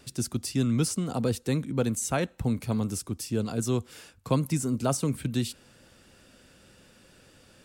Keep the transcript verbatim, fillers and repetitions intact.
diskutieren müssen, aber ich denke, über den Zeitpunkt kann man diskutieren. Also kommt diese Entlassung für dich